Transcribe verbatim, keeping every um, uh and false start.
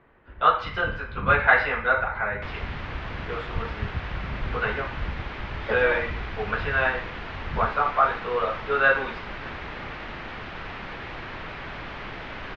然后急诊准备开线，我们要打开来解，就殊不知不能用，所以我们现在晚上八点多了，又在录。